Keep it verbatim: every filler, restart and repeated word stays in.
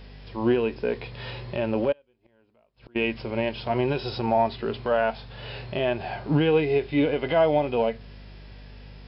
It's really thick, and the web in here is about three eighths of an inch. So I mean, this is some monstrous brass. And really, if you if a guy wanted to like